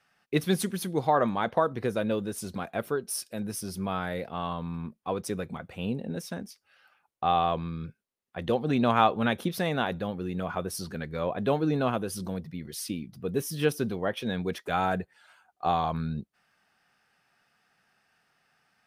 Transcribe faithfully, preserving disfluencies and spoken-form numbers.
it's been super, super hard on my part because I know this is my efforts and this is my, um, I would say like my pain in a sense. Um, I don't really know how, when I keep saying that, I don't really know how this is going to go. I don't really know how this is going to be received, but this is just a direction in which God, um,